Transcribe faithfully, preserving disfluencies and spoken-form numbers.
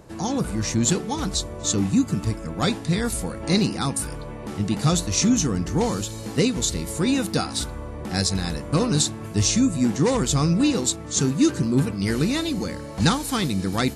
all of your shoes at once, so you can pick the right pair for any outfit. And because the shoes are in drawers, they will stay free of dust. As an added bonus, the Shoe View drawer is on wheels, so you can move it nearly anywhere. Now finding the right